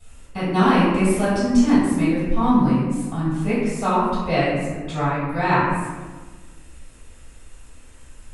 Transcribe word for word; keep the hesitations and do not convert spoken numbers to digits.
At night, they slept in tents made of palm leaves on thick, soft beds of dried grass.